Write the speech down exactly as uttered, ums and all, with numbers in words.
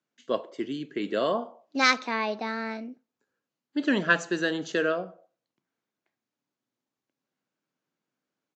باکتری پیدا نکردن. میتونین حدس بزنین چرا؟